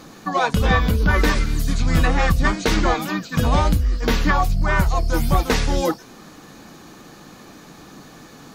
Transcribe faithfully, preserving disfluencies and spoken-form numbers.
I stand united, digitally in the hand, ten street on lynched and hung in the town square of the motherboard.